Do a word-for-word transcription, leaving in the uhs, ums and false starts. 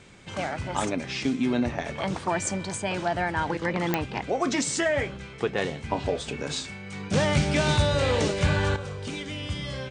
Therapist. I'm gonna shoot you in the head. And force him to say whether or not we were gonna make it. What would you say? Put that in. I'll holster this. Let go!